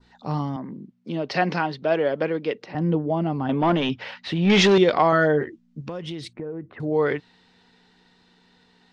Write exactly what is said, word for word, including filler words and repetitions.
um, you know, ten times better. I better get ten to one on my money. So usually our budgets go towards